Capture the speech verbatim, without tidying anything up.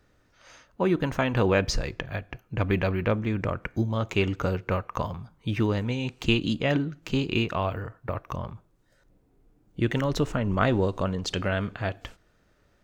Or you can find her website at w w w dot uma kelkar dot com, U M A K E L K A R dot com. You can also find my work on Instagram at